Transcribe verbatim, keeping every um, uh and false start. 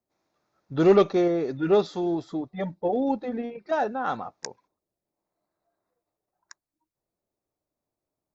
Duró lo que duró su, su tiempo útil y claro, nada más, po.